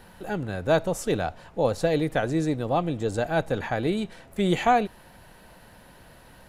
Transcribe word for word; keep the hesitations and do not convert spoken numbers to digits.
الأمن ذات الصلة ووسائل تعزيز نظام الجزاءات الحالي في حال